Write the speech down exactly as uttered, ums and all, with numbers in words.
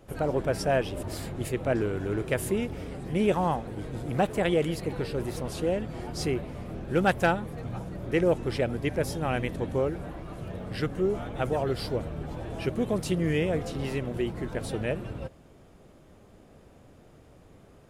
Il ne fait pas le repassage, il ne fait pas le, le, le café, mais il, rend, il matérialise quelque chose d'essentiel. C'est le matin, dès lors que j'ai à me déplacer dans la métropole, je peux avoir le choix. Je peux continuer à utiliser mon véhicule personnel.